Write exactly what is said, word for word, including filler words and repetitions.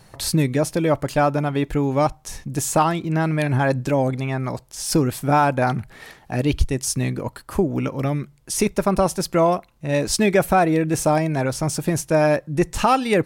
Snyggaste löparkläderna vi provat. Designen med den här dragningen åt surfvärlden är riktigt snygg och cool. Och de sitter fantastiskt bra. Eh, snygga färger och designer. Och sen så finns det detaljer